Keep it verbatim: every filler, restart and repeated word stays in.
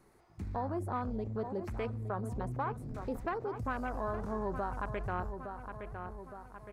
Always On Liquid Lipstick from Smashbox is packed with primer oil jojoba apricot.